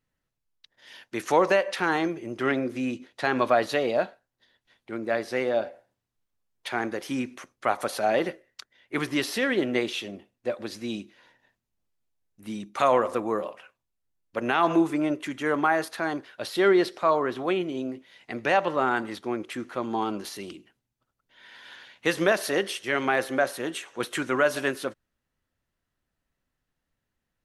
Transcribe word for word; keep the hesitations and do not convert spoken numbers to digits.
Before that time, and during the time of Isaiah, during the Isaiah time that he prophesied, it was the Assyrian nation that was the, the power of the world. But now moving into Jeremiah's time, Assyria's power is waning, and Babylon is going to come on the scene. His message, Jeremiah's message, was to the residents of